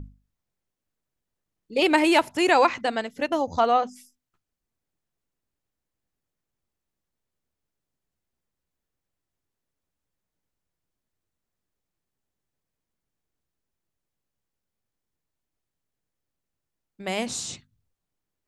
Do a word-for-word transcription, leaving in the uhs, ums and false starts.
ليه؟ ما هي فطيرة واحدة، ما نفردها وخلاص. ماشي.